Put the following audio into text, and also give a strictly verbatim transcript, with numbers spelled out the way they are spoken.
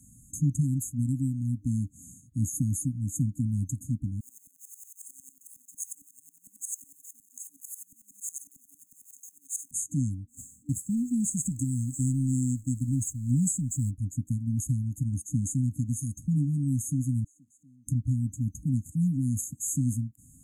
pretense, whatever it might be, is uh, certainly something uh, to keep in mind. It's four races to go in the, the most recent championship that Lewis Hamilton was chasing. Okay, this is a twenty-one race season compared to a twenty-three race season